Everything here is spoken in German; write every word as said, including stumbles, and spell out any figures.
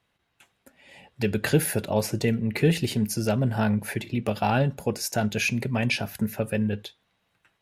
Der Begriff wird außerdem in kirchlichem Zusammenhang für die liberalen protestantischen Gemeinschaften verwendet.